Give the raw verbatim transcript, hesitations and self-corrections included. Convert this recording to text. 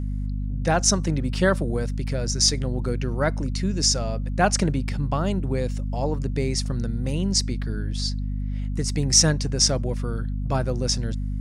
That's something to be careful with because the signal will go directly to the sub. That's going to be combined with all of the bass from the main speakers that's being sent to the subwoofer by the listeners.